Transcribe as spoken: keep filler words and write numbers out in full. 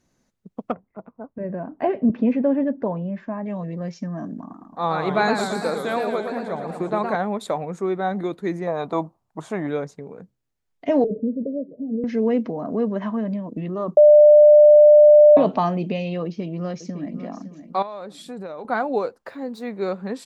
对的。哎，你平时都是在抖音刷这种娱乐新闻吗？啊，一般是的，虽然我会看小红书，但我感觉我小红书一般给我推荐的都不是娱乐新闻。哎，我平时都会看，就是微博，微博它会有那种娱乐热榜里边也有一些娱乐新闻这样子。哦，是的，我感觉我看这个很少。